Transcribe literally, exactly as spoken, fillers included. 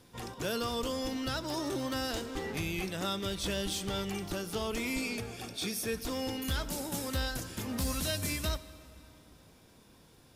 دلارم نبونه این همه چشم انتظاری چی ستون نبونه برده بی